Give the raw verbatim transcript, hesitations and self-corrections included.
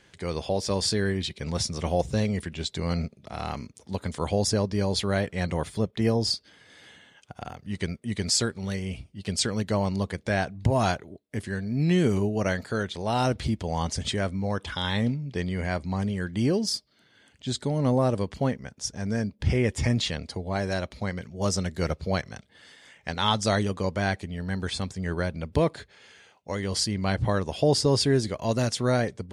Go to the wholesale series. You can listen to the whole thing if you're just doing um, looking for wholesale deals, right, and or flip deals. Uh, you can you can certainly you can certainly go and look at that. But if you're new, what I encourage a lot of people on, since you have more time than you have money or deals, just go on a lot of appointments and then pay attention to why that appointment wasn't a good appointment. And odds are you'll go back and you remember something you read in a book, or you'll see my part of the wholesale series and go, oh, that's right. The